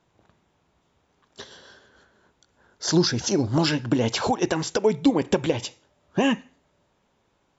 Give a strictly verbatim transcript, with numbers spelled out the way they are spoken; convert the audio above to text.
Слушай, Фил, мужик, блядь, хули там с тобой думать-то, блядь, а?